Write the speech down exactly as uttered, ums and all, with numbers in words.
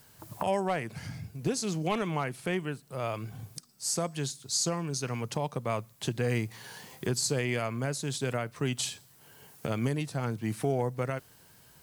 All right. This is one of my favorite um, subjects, sermons that I'm going to talk about today. It's a uh, message that I preached uh, many times before, but I,